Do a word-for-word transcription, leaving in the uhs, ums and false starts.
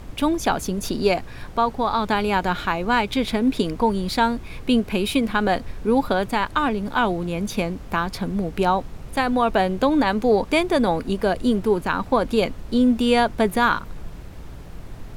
中小型企业，包括澳大利亚的海外制成品供应商，并培训他们如何在二零二五年前达成目标。在墨尔本东南部 Dandenong 一个印度杂货店 India Bazaar。